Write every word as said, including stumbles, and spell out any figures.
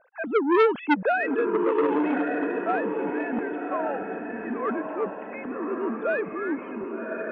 She dined at the bologna fried commander's call in order to obtain a little diversion.